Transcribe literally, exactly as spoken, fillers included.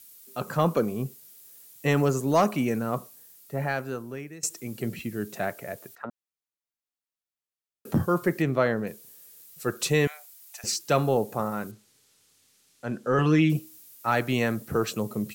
a company and was lucky enough to have the latest in computer tech at the time. The perfect environment for Tim to stumble upon an early I B M personal computer.